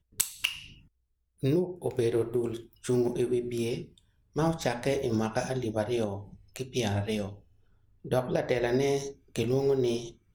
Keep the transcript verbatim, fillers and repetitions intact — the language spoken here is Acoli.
Nuk obedo dul ocung i wi biye ma ocakke i mwaka alip aryo ki pyera aryo, dok latelane kilwongo ni